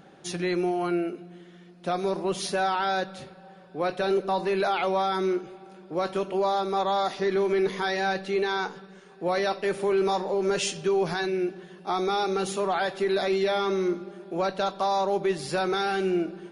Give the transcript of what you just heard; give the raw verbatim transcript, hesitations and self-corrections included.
مسلمون تمر الساعات وتنقضي الأعوام وتطوى مراحل من حياتنا، ويقف المرء مشدوها أمام سرعة الأيام وتقارب الزمان